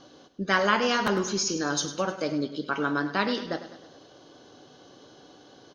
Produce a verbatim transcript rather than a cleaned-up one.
De l'àrea de l'Oficina de Suport Tècnic i Parlamentari de